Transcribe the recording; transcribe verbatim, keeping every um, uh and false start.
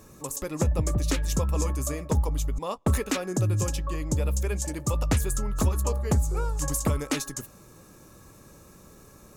Was Battle Rap, damit ich endlich mal paar Leute sehen, doch komm ich mit Ma. Red rein in deine deutsche Gegend, ja da fährt dir die Worte, als wärst du ein Kreuzworträtsel. Du bist keine echte Gefahr.